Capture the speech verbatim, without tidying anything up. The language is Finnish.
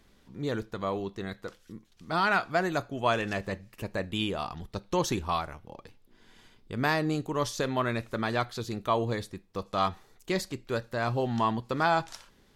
miellyttävä uutinen, että mä aina välillä kuvailen näitä, tätä diaa, mutta tosi harvoin. Ja mä en niin kuin ole semmonen, että mä jaksasin kauheasti tota, keskittyä tähän hommaan, mutta mä